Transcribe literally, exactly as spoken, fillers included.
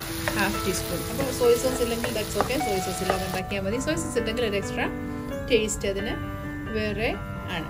Half teaspoon. അപ്പോൾ Soy sauce ഇല്ലെങ്കിൽ that's okay, Soy sauce ഇല്ലാതെ ഉണ്ടാക്കിയാൽ മതി. സോയ് സോസ് ഇല്ലെങ്കിൽ ഒരു എക്സ്ട്രാ ടേസ്റ്റ് അതിന് വേറെ ആണ്.